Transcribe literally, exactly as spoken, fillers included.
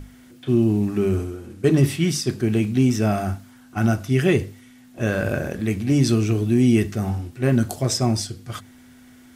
tout le bénéfice que l'Église a, en a tiré. Euh, L'Église aujourd'hui est en pleine croissance.